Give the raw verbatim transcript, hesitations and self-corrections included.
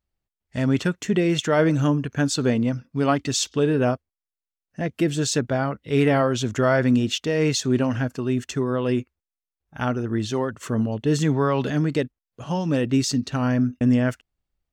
And we took two days driving home to Pennsylvania. We like to split it up. That gives us about eight hours of driving each day, so we don't have to leave too early out of the resort from Walt Disney World, and we get home at a decent time in the afternoon.